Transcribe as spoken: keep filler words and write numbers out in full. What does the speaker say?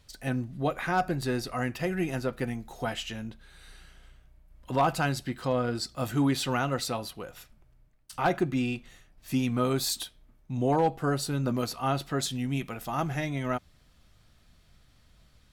And what happens is our integrity ends up getting questioned a lot of times because of who we surround ourselves with. I could be the most moral person, the most honest person you meet, but if I'm hanging around